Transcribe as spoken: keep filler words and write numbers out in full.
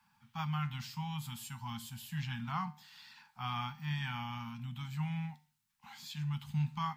pas mal de choses sur euh, ce sujet-là. Euh, et euh, nous devions, si je ne me trompe pas,